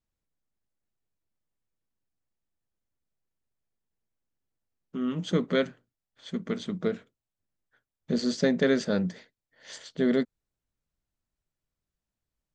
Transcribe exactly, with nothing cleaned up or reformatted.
Mm, súper, súper, súper. Eso está interesante. Yo creo